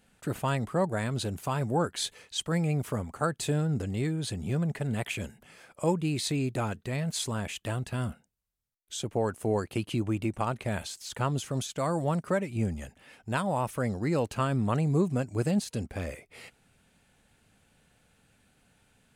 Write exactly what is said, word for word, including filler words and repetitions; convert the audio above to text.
Electrifying programs in five works, springing from cartoon, the news, and human connection. odc.dance slash downtown. Support for K Q E D podcasts comes from Star One Credit Union, now offering real-time money movement with Instant Pay.